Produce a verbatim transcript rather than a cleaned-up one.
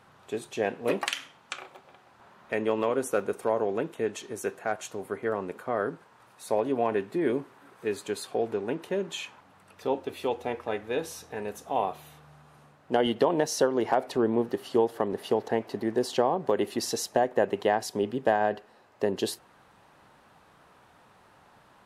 just gently. And you'll notice that the throttle linkage is attached over here on the carb. So all you want to do is just hold the linkage, tilt the fuel tank like this, and it's off. Now you don't necessarily have to remove the fuel from the fuel tank to do this job, but if you suspect that the gas may be bad, then just